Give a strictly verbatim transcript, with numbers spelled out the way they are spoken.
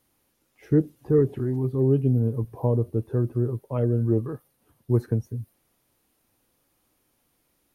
Tripp Territory was originally a part of the territory of Iron River, Wisconsin.